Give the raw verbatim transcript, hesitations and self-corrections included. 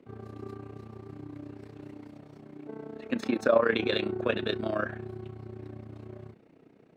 As you can see, it's already getting quite a bit more